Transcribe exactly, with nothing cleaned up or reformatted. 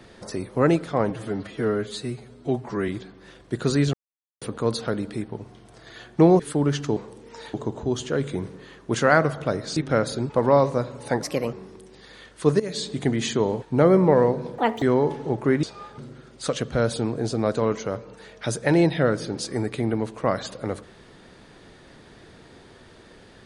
or any kind of impurity or greed, because these are for God's holy people. Nor foolish talk or coarse joking, which are out of place in person, but rather thanksgiving. For this you can be sure, no immoral, impure, or greedy, such a person is an idolater, has any inheritance in the kingdom of Christ and of